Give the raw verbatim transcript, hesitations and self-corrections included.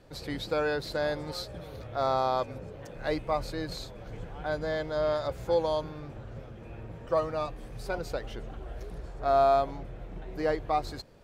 Two stereo sends, um, eight buses, and then uh, a full-on grown-up centre section. Um, the eight buses